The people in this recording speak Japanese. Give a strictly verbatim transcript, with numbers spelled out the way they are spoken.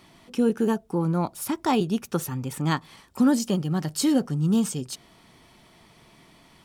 教育学校の酒井陸斗さんですが、この時点でまだ中学にねん生。